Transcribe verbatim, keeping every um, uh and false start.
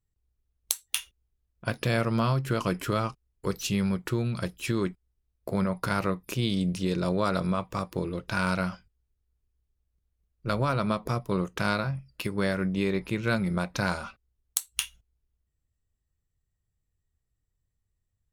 Atero ma ocwak ocwak ocimo tung acuc kun okato ki i dye lawala ma papul otara. Lawala ma papul otara kiwero dyere ki rangi matar.